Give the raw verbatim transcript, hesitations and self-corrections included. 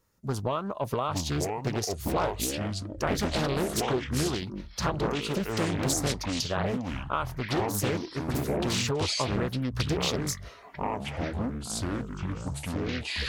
was one of last year's biggest floats. Data analytics group Miri tumbled fifteen percent today after the group said it would fall short on revenue predictions.